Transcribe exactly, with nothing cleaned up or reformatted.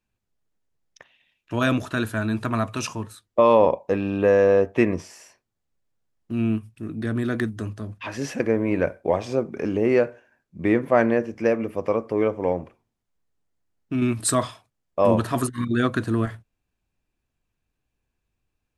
هواية مختلفة يعني انت ما لعبتهاش خالص؟ اه، التنس. امم جميلة جدا طبعا. حاسسها جميلة، وحاسسها ب- اللي هي بينفع ان هي تتلعب لفترات طويلة في العمر. امم صح. اه. وبتحافظ على لياقة الواحد.